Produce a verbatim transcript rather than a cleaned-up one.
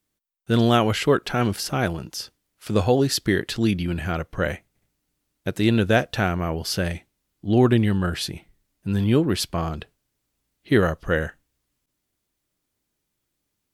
Then allow a short time of silence for the Holy Spirit to lead you in how to pray. At the end of that time, I will say, Lord, in your mercy, and then you'll respond, hear our prayer.